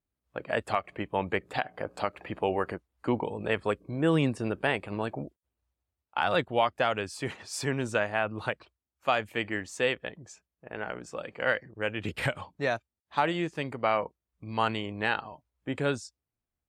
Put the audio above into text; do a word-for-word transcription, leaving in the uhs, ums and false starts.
Like, I talk to people in big tech. I've talked to people who work at Google, and they have like millions in the bank. And I'm like, I like walked out as soon as, soon as I had like five figures savings. And I was like, all right, ready to go. Yeah. How do you think about money now? Because